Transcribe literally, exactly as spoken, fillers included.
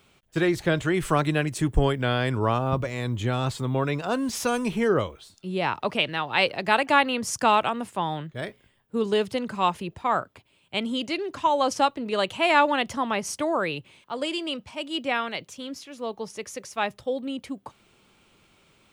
Today's country, Froggy ninety-two point nine, Rob and Joss in the morning. Unsung heroes. Yeah. Okay. Now, I, I got a guy named Scott on the phone okay. who lived in Coffey Park. And he didn't call us up and be like, hey, I want to tell my story. A lady named Peggy down at Teamsters Local six six five told me to call.